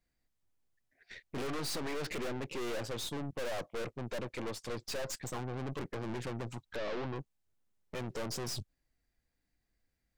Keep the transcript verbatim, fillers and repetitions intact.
Y luego nuestros amigos querían de que hacer Zoom para poder juntar que los tres chats que estamos haciendo porque son diferentes cada uno. Entonces